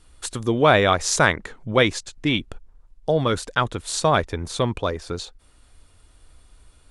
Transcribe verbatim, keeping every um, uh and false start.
Most of the way I sank waist deep, almost out of sight in some places.